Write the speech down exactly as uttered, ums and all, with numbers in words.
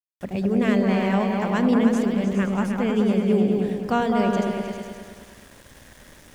หมดอายุนานแล้วแต่ว่ามีหนังสือเดินทางออสเตรเลียอยู่ก็เลยจะ